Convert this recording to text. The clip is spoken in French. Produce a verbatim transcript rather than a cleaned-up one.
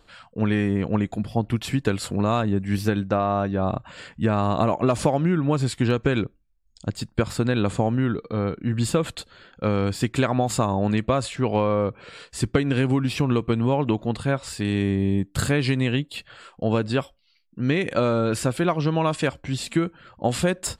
on les on les comprend tout de suite, elles sont là. Il y a du Zelda, il y a il y a alors la formule, moi c'est ce que j'appelle à titre personnel la formule euh, Ubisoft, euh, c'est clairement ça. On n'est pas sur, euh, c'est pas une révolution de l'open world, au contraire c'est très générique, on va dire. Mais euh, ça fait largement l'affaire puisque en fait